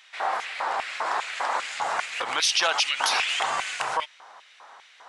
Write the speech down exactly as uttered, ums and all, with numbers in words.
A misjudgment.